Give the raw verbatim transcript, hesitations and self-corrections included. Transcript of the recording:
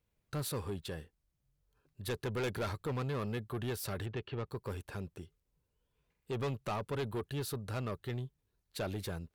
ହତାଶ ହୋଇଯାଏ ଯେତେବେଳେ ଗ୍ରାହକମାନେ ଅନେକ ଗୁଡ଼ିଏ ଶାଢ଼ୀ ଦେଖିବାକୁ କହିଥାନ୍ତି ଏବଂ ତାପରେ ଗୋଟିଏ ସୁଦ୍ଧା ନ କିଣି ଚାଲିଯାଆନ୍ତି।